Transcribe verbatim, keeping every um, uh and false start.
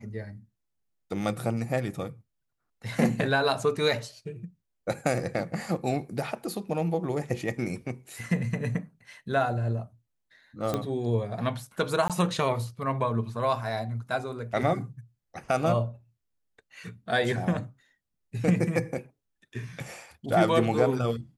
يعني. طب ما تغنيها لي طيب. لا لا، صوتي وحش. ده حتى صوت مروان بابلو وحش يعني. لا لا لا، اه. صوته انا بس... انت بصراحه صوتك شبه صوت مروان بابلو بصراحه، يعني كنت عايز اقول لك كده. انا انا اه. مش عارف. ايوه. مش وفي عارف دي برضه، مجاملة.